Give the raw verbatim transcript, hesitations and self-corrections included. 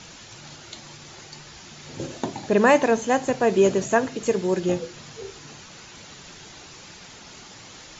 Прямая трансляция победы в Санкт-Петербурге.